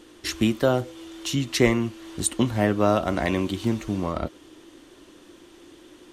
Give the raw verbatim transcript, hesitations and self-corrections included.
Später, Ji-Chen ist unheilbar an einem Gehirntumor erkrankt.